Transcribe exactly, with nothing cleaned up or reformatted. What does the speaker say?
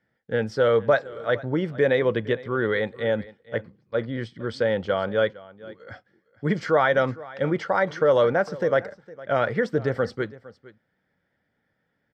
And so, but like we've been able to get through, and and like like you were saying, John, like we've tried them, and we tried Trello, and that's the thing. Like, uh, here's the difference, but